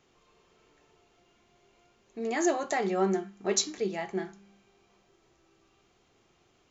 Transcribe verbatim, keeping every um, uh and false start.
меня зовут алена очень приятно